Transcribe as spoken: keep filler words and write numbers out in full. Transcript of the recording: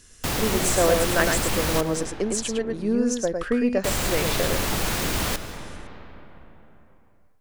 Even so, it's nice to think one was an instrument used by predestination.